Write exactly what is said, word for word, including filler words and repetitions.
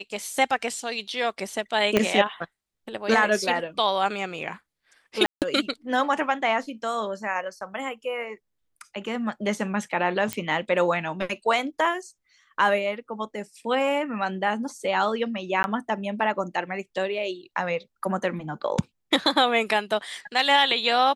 que sepa que soy yo, que sepa de que, que, sepa. Ah, que le voy claro, a decir claro. todo a mi amiga. Claro, y no muestra pantallazo y todo, o sea, los hombres hay que, hay que desenmascararlo al final, pero bueno, me cuentas a ver cómo te fue, me mandas, no sé, audios, me llamas también para contarme la historia y a ver cómo terminó todo. Me encantó. Dale, dale, yo